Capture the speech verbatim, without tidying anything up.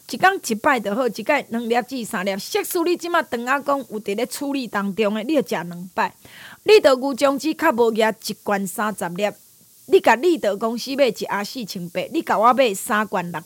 一天一摆就好，一摆两粒至三粒。色素你即马当啊讲有伫咧处理当中的，你就食两摆。利德牛种子较无额一罐三十粒，你甲利德公司买一盒四千八，你甲我买三罐六